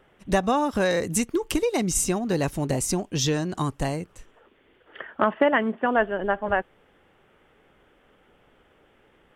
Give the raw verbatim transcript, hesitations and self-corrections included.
D'abord, euh, dites-nous, quelle est la mission de la Fondation Jeunes en tête? En fait, la mission de la, la Fondation